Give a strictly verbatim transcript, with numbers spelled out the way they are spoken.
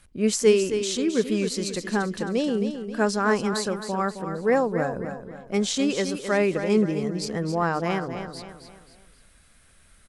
You see, she refuses to come to me because I am so far from the railroad, and she is afraid of Indians and wild animals.